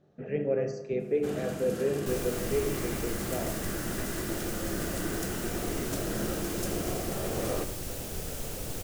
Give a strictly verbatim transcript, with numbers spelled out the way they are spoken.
Entering or escaping at the rim with a straight single start.